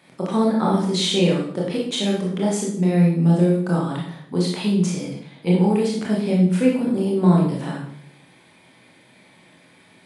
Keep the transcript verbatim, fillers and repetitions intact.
Upon Arthur's shield the picture of the Blessed Mary, Mother of God, was painted in order to put him frequently in mind of her.